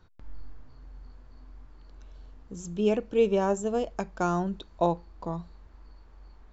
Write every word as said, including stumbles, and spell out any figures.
сбер привязывай аккаунт okko